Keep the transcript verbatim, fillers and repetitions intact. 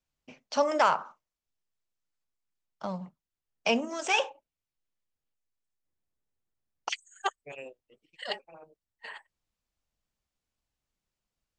정답. 어. 앵무새?